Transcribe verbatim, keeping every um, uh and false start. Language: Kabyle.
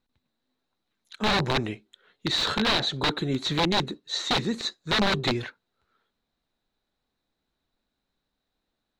Aṛabbu-nni yessexlaɛ seg wakken yettbin-d s tidet d amuddir.